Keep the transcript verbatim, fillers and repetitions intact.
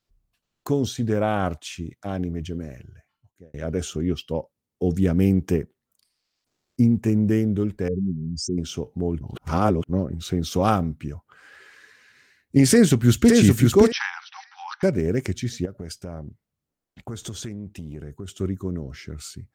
considerarci anime gemelle. Okay? Adesso io sto ovviamente intendendo il termine in senso molto valo, no? In senso ampio. In senso più specifico, più specifico certo, può accadere che ci sia questa, questo sentire, questo riconoscersi.